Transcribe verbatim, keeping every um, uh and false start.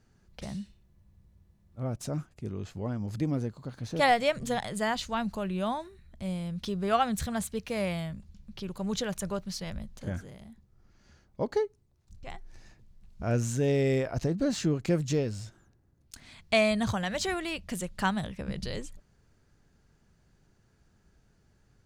כן. רצה, כאילו שבועיים, עובדים על זה כל כך קשה. כן, ילדים, זה, זה היה שבועיים כל יום, כי ביורם הם צריכים להספיק כאילו כמות של הצגות מסוימת. כן. אז... אוקיי. כן. אז uh, את היית באיזשהו הרכב ג'אז. Uh, נכון, האמת שהיו לי כזה כמה הרכבי ג'אז.